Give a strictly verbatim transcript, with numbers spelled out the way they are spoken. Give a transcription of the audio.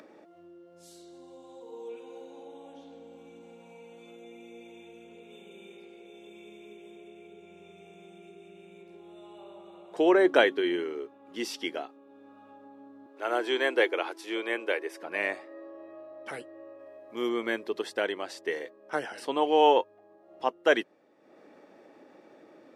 降霊会という儀式がななじゅうねんだいからはちじゅうねんだいですかね、はい、ムーブメントとしてありまして、はいはい、その後ぱったり